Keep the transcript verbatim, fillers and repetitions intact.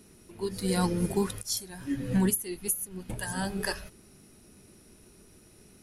Umudugudu yungukira muri serivisi mutanga.